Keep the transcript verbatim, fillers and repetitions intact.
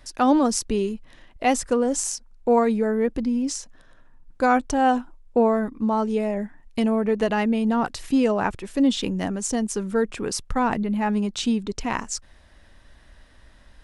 almost be Aeschylus or Euripides, Goethe or Molière, in order that I may not feel after finishing them a sense of virtuous pride in having achieved a task.